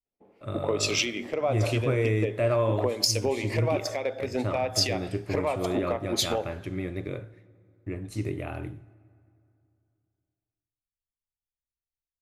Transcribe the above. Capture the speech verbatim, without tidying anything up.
u kojoj se živi hrvatski identitet, u kojem se voli hrvatska reprezentacija, Hrvatsku kakvu smo. 就没有那个人际的压力。